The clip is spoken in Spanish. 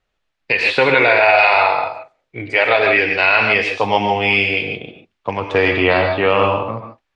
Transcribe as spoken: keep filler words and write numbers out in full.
Es sobre la guerra de Vietnam y es como muy, ¿cómo te diría yo?